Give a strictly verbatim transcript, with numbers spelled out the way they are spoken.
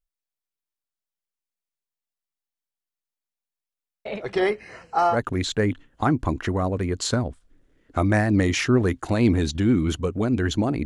Okay? Uh, correctly state, I'm punctuality itself. A man may surely claim his dues, but when there's money